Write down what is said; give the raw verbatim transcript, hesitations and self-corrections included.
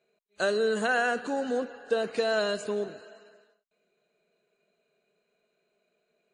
ألهاكم التكاثر